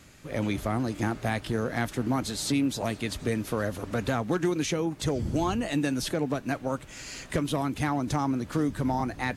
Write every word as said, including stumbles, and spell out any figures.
And we finally got back here after months. It seems like it's been forever. But uh, we're doing the show till one, and then the Scuttlebutt Network comes on. Cal and Tom and the crew come on at